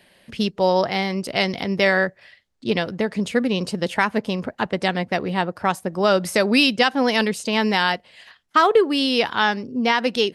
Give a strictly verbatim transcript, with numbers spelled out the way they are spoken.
people and, and, and they're, you know, they're contributing to the trafficking epidemic that we have across the globe. So we definitely understand that. How do we um, navigate